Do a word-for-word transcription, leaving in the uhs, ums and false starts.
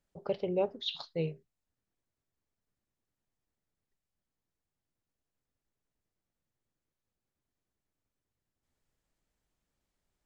فكرت دلوقتي في شخصية.